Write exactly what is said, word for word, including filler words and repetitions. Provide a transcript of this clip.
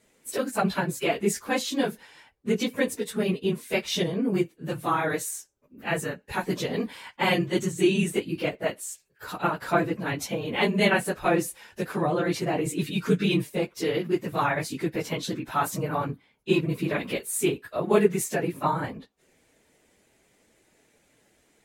Still sometimes get this question of the difference between infection with the virus as a pathogen and the disease that you get that's uh, COVID nineteen. And then I suppose the corollary to that is if you could be infected with the virus, you could potentially be passing it on even if you don't get sick. What did this study find?